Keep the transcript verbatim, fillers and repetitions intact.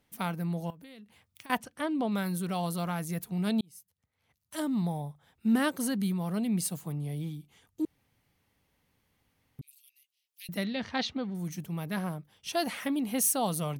فرد مقابل قطعاً با منظور آزار و اذیت اونا نیست. اما مغز بیماران میزوفرنیایی اون دلیل خشم به وجود اومده هم شاید همین حس آزار